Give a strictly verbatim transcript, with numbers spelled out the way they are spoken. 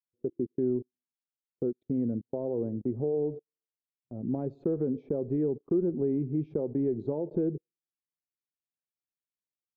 fifty-two, thirteen and following. Behold, uh, my servant shall deal prudently, he shall be exalted,